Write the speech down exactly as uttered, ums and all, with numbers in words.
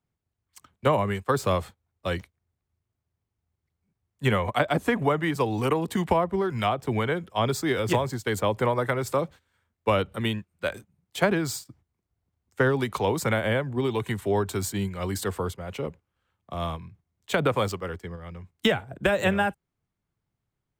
No, I mean, first off, like, you know, I, I think Wemby is a little too popular not to win it, honestly, as yeah. long as he stays healthy and all that kind of stuff. But, I mean, that, Chet is fairly close, and I am really looking forward to seeing at least their first matchup. Um, Chet definitely has a better team around him. Yeah, that and know. that's